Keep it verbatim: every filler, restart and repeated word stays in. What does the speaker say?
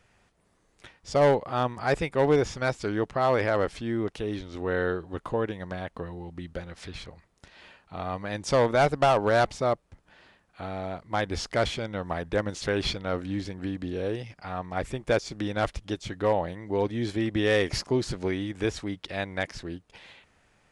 So um, I think over the semester you'll probably have a few occasions where recording a macro will be beneficial. Um, and so that about wraps up uh, my discussion or my demonstration of using V B A. Um, I think that should be enough to get you going. We'll use V B A exclusively this week and next week.